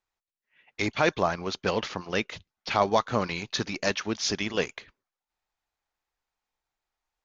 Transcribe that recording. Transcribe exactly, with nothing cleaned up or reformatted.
A pipeline was built from Lake Tawakoni to the Edgewood City Lake.